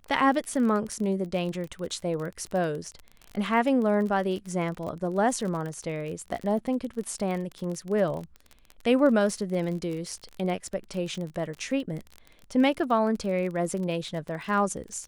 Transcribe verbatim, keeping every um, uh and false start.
The abbots and monks knew the danger to which they were exposed, and having learned by the example of the lesser monasteries that nothing could withstand the king's will, they were most of them induced, in expectation of better treatment, to make a voluntary resignation of their houses.